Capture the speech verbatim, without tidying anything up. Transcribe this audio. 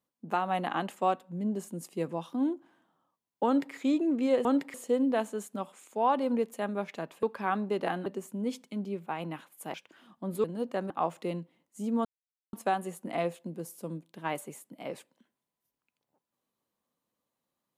war meine Antwort mindestens vier Wochen. Und kriegen wir es hin, dass es noch vor dem Dezember stattfindet. So kamen wir dann, damit es nicht in die Weihnachtszeit und so damit auf den siebenundzwanzigsten elften bis zum dreißigsten elften